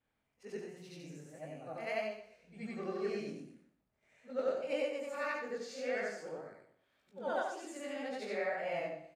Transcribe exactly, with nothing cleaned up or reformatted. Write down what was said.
to Jesus' name, okay? You believe. Look, it's like the chair story. Once you sit in a chair and